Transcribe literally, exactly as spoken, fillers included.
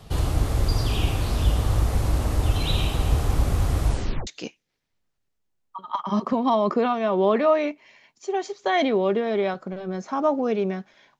줄게. 아 아 고마워. 그러면 월요일 칠월 십사일이 월요일이야. 그러면 사 박 오 일이면